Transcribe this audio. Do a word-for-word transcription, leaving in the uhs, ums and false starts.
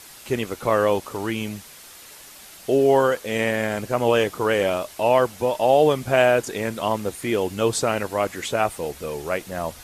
Kenny Vaccaro, Kareem Orr, and Kamalea Correa are all in pads and on the field. No sign of Roger Saffold, though, right now.